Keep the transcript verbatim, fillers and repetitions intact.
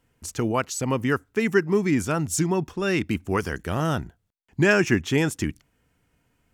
to watch some of your favorite movies on Xumo Play before they're gone. Now's your chance to